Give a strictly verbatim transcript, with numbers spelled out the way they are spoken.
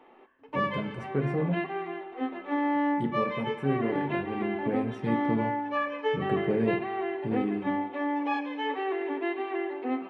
con tantas personas. Y por parte de lo de la delincuencia y todo lo que puede eh,